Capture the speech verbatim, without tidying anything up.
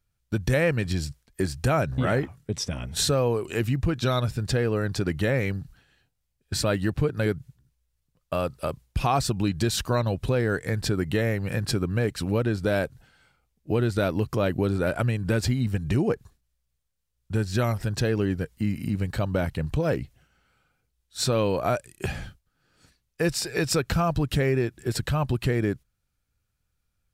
the damage is is done, right? Yeah, it's done. So if you put Jonathan Taylor into the game, it's like you're putting a, a, a possibly disgruntled player into the game, into the mix. What is that? What does that look like? What is that? I mean, does he even do it? Does Jonathan Taylor even come back and play? So I, it's it's a complicated it's a complicated